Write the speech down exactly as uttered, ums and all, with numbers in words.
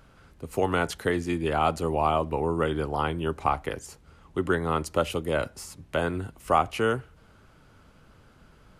The format's crazy, the odds are wild, but we're ready to line your pockets. We bring on special guests Ben Frotcher,